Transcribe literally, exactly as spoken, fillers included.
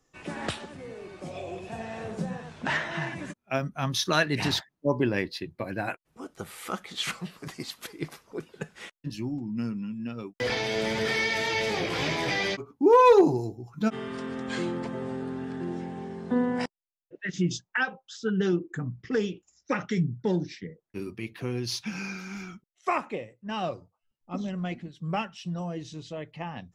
I'm, I'm slightly discombobulated by that. What the fuck is wrong with these people? Oh, no, no, no. Woo! No. This is absolute, complete fucking bullshit. Because, fuck it, no. I'm going to make as much noise as I can.